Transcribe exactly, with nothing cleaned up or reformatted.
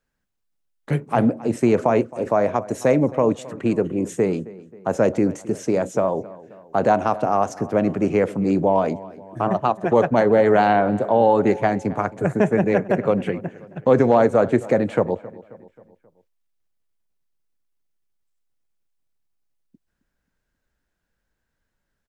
Okay. I'm, I see if I if I have the same approach to P W C as I do to the C S O, I then have to ask, is there anybody here from E Y? And I'll have to work my way around all the accounting practices in the, in the country. Otherwise, I'll just get in trouble.